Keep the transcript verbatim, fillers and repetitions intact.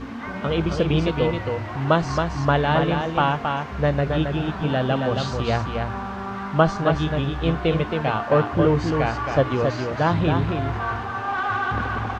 Ang ibig sabihin nito, mas, mas malalim pa na nagiging kilala mo siya. Mas nagiging intimate ka or close ka sa Diyos. Dahil